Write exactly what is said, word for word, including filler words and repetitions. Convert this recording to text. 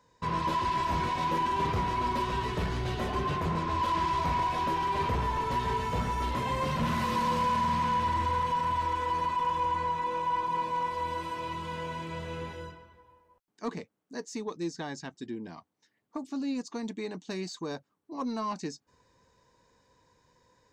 Okay, let's see what these guys have to do now. Hopefully it's going to be in a place where modern art is